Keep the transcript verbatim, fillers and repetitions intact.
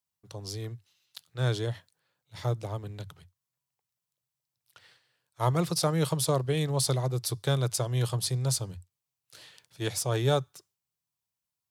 تنظيم ناجح لحد عام النكبة. عام ألف وتسعمية وخمسة وأربعين وصل عدد سكان ل تسعمية وخمسين نسمة. في إحصائيات